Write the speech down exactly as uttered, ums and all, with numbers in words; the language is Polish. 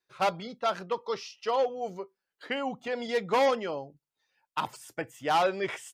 habitach do kościołów chyłkiem je gonią, a w specjalnych